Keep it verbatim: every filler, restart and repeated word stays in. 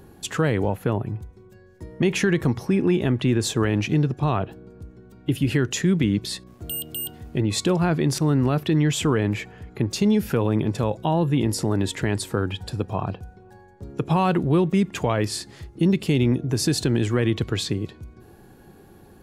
tray while filling. Make sure to completely empty the syringe into the pod. If you hear two beeps and you still have insulin left in your syringe, continue filling until all of the insulin is transferred to the pod. The pod will beep twice, indicating the system is ready to proceed.